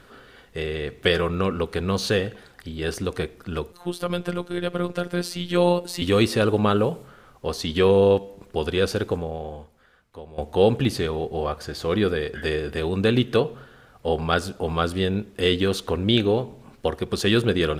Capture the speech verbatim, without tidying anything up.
Eh, pero no, lo que no sé, y es lo que lo, justamente lo que quería preguntarte, es si yo, si yo hice algo malo o si yo podría ser como, como cómplice o, o accesorio de, de, de un delito, o más, o más bien ellos conmigo, porque pues ellos me dieron